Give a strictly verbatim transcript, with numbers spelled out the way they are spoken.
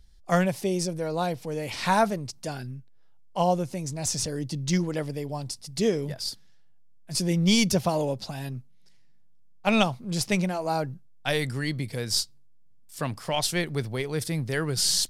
are in a phase of their life where they haven't done all the things necessary to do whatever they want to do. Yes. And so they need to follow a plan. I don't know. I'm just thinking out loud. I agree, because from CrossFit with weightlifting, there was